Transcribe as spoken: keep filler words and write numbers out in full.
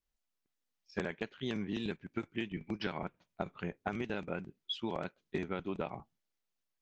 C'est la quatrième ville la plus peuplée du Gujarat après Ahmedabad, Surat et Vadodara.